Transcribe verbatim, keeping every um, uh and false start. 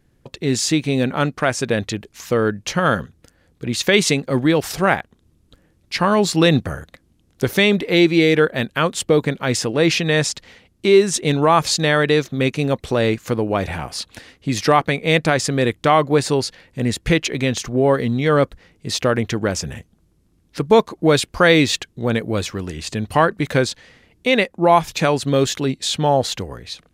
is seeking an unprecedented third term, but he's facing a real threat. Charles Lindbergh, the famed aviator and outspoken isolationist, is, in Roth's narrative, making a play for the White House. He's dropping anti-Semitic dog whistles, and his pitch against war in Europe is starting to resonate. The book was praised when it was released, in part because in it, Roth tells mostly small stories.